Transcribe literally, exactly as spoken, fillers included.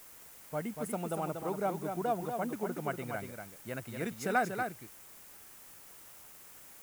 படிப்பு சம்பந்தமான ப்ரோக்ராமுக்கு கூட அவங்க ஃபண்ட் கொடுக்க மாட்டேங்கிறாங்க. எனக்கு எரிச்சலா இருக்கு.